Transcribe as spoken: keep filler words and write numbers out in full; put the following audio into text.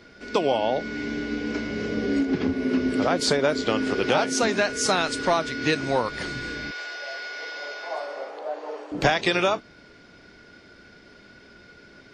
The wall. And I'd say that's done for the day. I'd say that science project didn't work. Packing it up.